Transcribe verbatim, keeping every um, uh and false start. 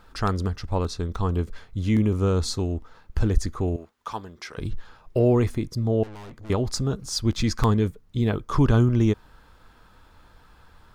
transmetropolitan kind of universal political commentary, or if it's more like The Ultimates, which is kind of, you know, could only